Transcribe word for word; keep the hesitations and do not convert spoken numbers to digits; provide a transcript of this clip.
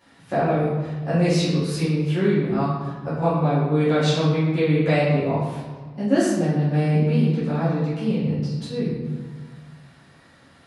fellow, unless you will see me through now, upon my word I shall be very badly off. And this manner may be divided again into two.